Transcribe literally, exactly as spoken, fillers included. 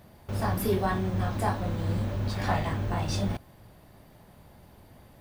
สามสี่วันนับจากวันนี้ถอยหลังไปใช่ไหม